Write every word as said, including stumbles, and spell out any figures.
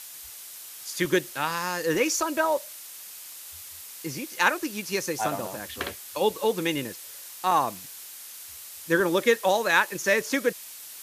It's too good. Uh, are they Sunbelt? Is U I don't think U T S A Sunbelt actually. Old Old Dominion is. Um, they're gonna look at all that and say it's too good.